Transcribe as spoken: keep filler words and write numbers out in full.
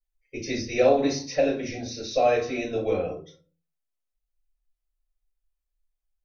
It is the oldest television society in the world.